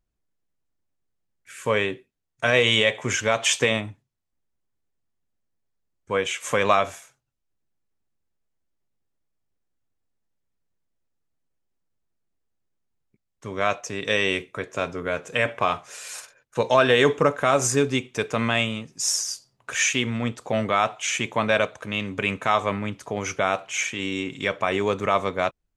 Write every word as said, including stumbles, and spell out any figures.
Foi. Aí é que os gatos têm. Pois, foi lá. Do gato e. Ei, coitado do gato. Epá. Fo- Olha, eu por acaso, eu digo-te, eu também s- cresci muito com gatos e quando era pequenino brincava muito com os gatos e, e epá, eu adorava gatos.